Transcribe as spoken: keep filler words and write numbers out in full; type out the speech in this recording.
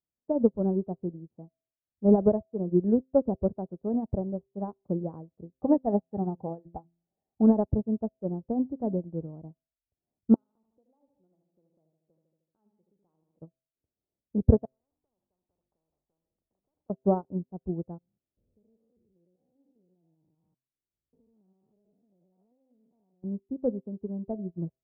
Sé dopo una vita felice, l'elaborazione di un lutto che ha portato Tony a prendersela con gli altri, come se avessero una colpa, una rappresentazione autentica del dolore. Ma il protagonista a sua insaputa ogni tipo di sentimentalismo